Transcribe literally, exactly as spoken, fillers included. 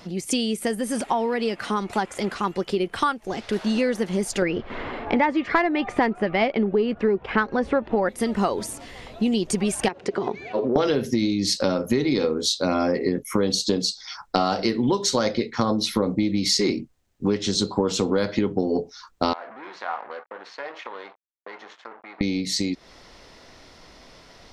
U C says this is already a complex and complicated conflict with years of history. And as you try to make sense of it and wade through countless reports and posts, you need to be skeptical. One of these uh, videos, uh, for instance, uh, it looks like it comes from B B C, which is, of course, a reputable uh, news outlet, but essentially they just took B B C